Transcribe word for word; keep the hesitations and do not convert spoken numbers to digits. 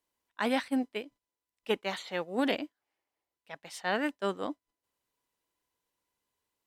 haya gente que te asegure que a pesar de todo